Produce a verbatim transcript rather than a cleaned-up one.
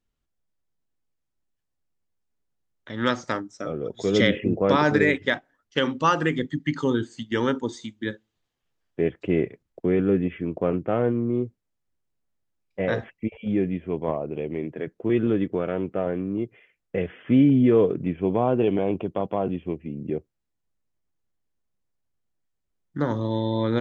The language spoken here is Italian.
in una stanza Allora, quello di c'è un cinquanta padre che ha- c'è un padre che è più piccolo del figlio, com'è possibile? perché quello di cinquanta anni è Eh, figlio di suo padre, mentre quello di quaranta anni è figlio di suo padre, ma è anche papà di suo figlio. no,